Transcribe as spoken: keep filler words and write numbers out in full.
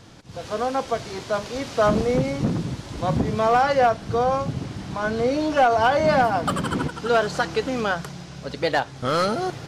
Karena pakai hitam-hitam nih, mapi malayat kok meninggal ayah. Lu harus sakit nih mah. Ojek beda. Huh?